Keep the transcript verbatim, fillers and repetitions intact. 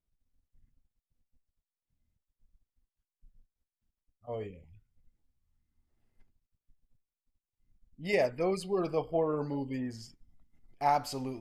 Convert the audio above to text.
Oh yeah. Yeah, those were the horror movies. Absolutely.